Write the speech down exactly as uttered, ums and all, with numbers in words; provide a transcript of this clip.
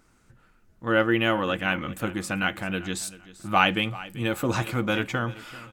wherever, you know, where like I'm, I'm focused on not kind of just vibing, you know, for lack of a better term.